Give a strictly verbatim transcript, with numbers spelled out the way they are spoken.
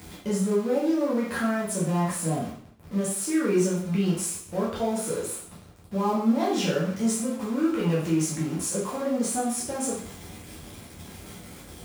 is the regular recurrence of accent in a series of beats or pulses, while measure is the grouping of these beats according to some specific